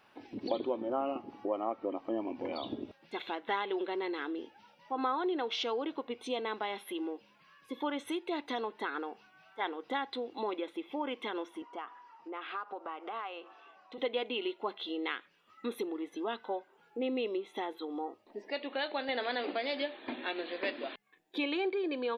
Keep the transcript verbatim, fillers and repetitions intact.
Watu wamelala, wanawake wanafanya mambo yao. Tafadhali ungana nami kwa maoni na ushauri kupitia namba ya simu sifuri sita tano tano tano tatu moja sifuri tano sita, na hapo baadaye tutajadili kwa kina. Msimulizi wako ni mimi Sazumo. Nisikia tukawekwa nne na maana amefanyaje? Amepepetwa. Kilindi ni